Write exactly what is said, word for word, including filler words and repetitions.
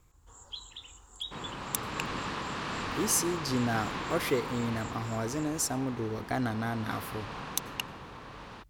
E C G na ɔhwɛ enyinam ahoɔdzen nsɛm do wɔ Ghana n'anafo.